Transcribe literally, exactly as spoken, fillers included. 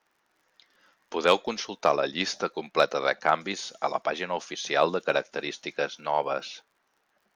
Podeu consultar la llista completa de canvis a la pàgina oficial de característiques noves.